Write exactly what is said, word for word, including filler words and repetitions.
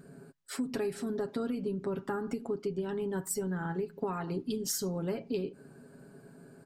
Fu tra i fondatori di importanti quotidiani nazionali quali "Il Sole" e